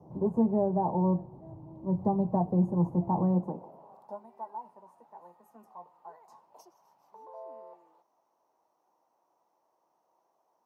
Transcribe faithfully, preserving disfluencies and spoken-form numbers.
It's like a, that old, like, don't make that face, it'll stick that way. It's like, don't make that life, it'll stick that way. This one's called art.